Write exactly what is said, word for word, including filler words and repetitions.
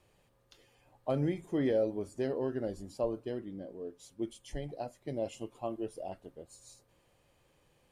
Henri Curiel was there organizing solidarity networks which trained African National Congress activists.